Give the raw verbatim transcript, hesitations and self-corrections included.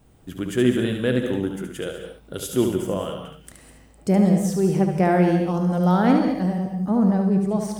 which even in medical literature are still defined. Dennis, we have Gary on the line. Uh, oh no, we've lost